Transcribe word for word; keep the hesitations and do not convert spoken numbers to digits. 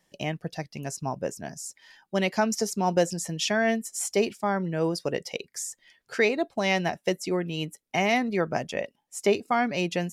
and protecting a small business. When it comes to small business insurance, State Farm knows what it takes. Create a plan that fits your needs and your budget. State Farm agents